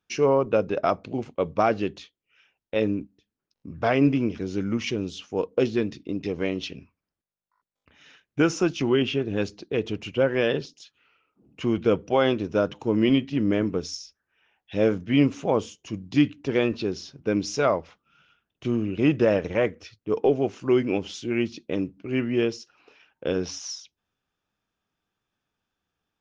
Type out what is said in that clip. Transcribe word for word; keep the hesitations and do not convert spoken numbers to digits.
sure that they approve a budget and binding resolutions for urgent intervention. This situation has deteriorated to the point that community members have been forced to dig trenches themselves to redirect the overflowing of sewage and previous uh,